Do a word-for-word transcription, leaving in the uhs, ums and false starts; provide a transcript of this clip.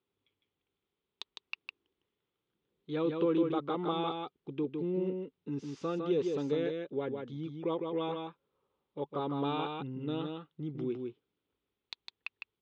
Yau toli bakama kudukung nsandi sange wadi kula kula okama nna nibue.